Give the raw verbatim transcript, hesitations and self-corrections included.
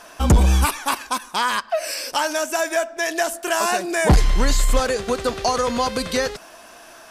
Она зовет меня странным. Wrist flooded with them auto mob baguette.